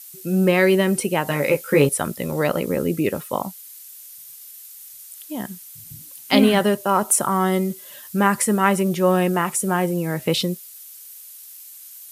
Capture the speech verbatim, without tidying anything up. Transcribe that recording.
marry them together, it creates something really, really beautiful. Yeah. Any yeah. other thoughts on maximizing joy, maximizing your efficiency?